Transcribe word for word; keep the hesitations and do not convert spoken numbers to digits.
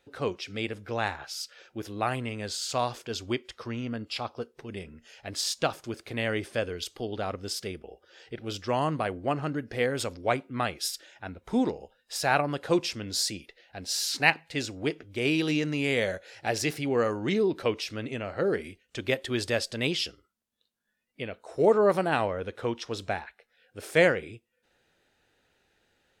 coach made of glass, with lining as soft as whipped cream and chocolate pudding, and stuffed with canary feathers pulled out of the stable. It was drawn by one hundred pairs of white mice, and the poodle sat on the coachman's seat and snapped his whip gaily in the air, as if he were a real coachman in a hurry to get to his destination. In a quarter of an hour the coach was back. The fairy